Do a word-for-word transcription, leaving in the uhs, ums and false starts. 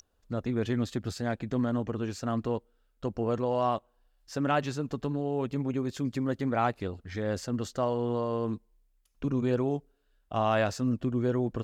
na té veřejnosti prostě nějaký to jméno, protože se nám to, to povedlo a jsem rád, že jsem to tomu těm Budějovicům tímhletím vrátil, že jsem dostal tu důvěru a já jsem tu důvěru